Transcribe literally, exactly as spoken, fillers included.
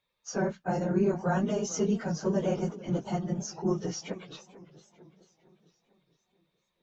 served by the Rio Grande City Consolidated Independent School District.